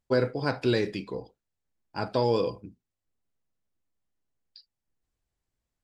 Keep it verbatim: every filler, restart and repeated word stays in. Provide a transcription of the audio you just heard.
cuerpos atléticos, a todos.